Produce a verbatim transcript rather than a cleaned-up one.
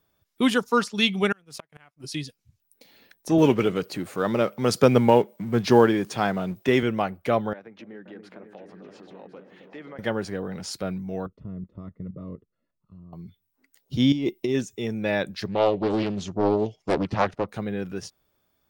Who's your first league winner in the second half of the season? It's a little bit of a twofer. I'm gonna I'm gonna spend the mo- majority of the time on David Montgomery. I think Jahmyr Gibbs kind of falls into this as well, but David Montgomery is the guy we're gonna spend more time talking about. Um, he is in that Jamal Williams role that we talked about coming into this